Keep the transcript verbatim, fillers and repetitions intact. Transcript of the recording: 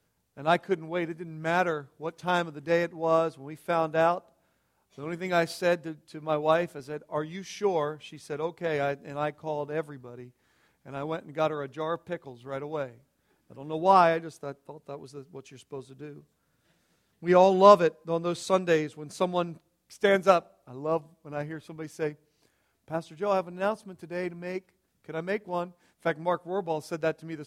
And I couldn't wait. It didn't matter what time of the day it was. When we found out, the only thing I said to, to my wife, I said, "Are you sure?" She said, "Okay." I, and I called everybody. And I went and got her a jar of pickles right away. I don't know why. I just thought, thought that was the, what you're supposed to do. We all love it on those Sundays when someone stands up. I love when I hear somebody say, "Pastor Joe, I have an announcement today to make. Can I make one?" In fact, Mark Rohrbal said that to me this